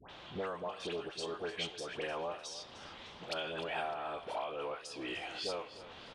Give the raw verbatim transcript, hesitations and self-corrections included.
neuromuscular disorder patients like A L S, and then we have auto S T V. So